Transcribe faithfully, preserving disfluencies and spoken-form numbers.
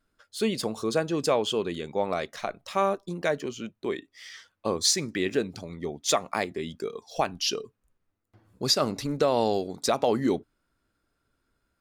所以从何山就教授的眼光来看，他应该就是对呃性别认同有障碍的一个患者。我想听到贾宝玉有